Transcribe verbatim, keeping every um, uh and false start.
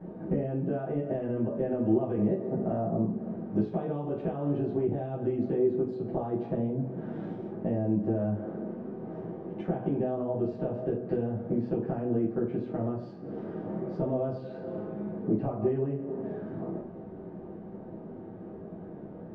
and, uh, and, I'm, and I'm loving it. Um, despite all the challenges we have these days with supply chain and uh, tracking down all the stuff that uh, you so kindly purchased from us. Some of us, we talk daily.